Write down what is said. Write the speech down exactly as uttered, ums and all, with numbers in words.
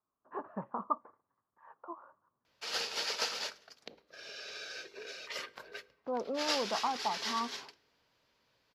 然后头，对，因为我的二宝他